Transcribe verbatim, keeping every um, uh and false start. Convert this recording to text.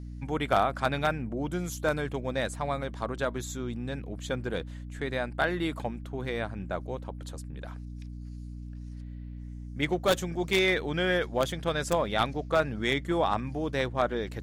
안보리가 가능한 모든 수단을 동원해 상황을 바로잡을 수 있는 옵션들을 최대한 빨리 검토해야 한다고 덧붙였습니다. 미국과 중국이 오늘 워싱턴에서 양국 간 외교 안보 대화를 개최했습니다.